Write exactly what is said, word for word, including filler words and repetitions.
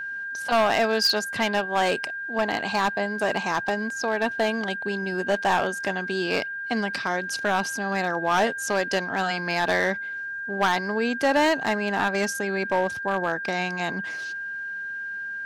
So it was just kind of like, when it happens, it happens sort of thing. Like, we knew that that was going to be in the cards for us no matter what, so it didn't really matter when we did it. I mean, obviously we both were working, and